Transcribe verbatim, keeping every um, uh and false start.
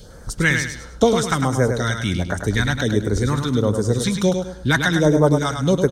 Express, todo está más cerca de ti. La Castellana, calle trece Norte, número once cero cinco. La calidad y variedad no te